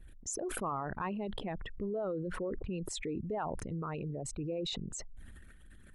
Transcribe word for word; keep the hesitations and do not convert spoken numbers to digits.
So far, I had kept below the fourteenth Street belt in my investigations.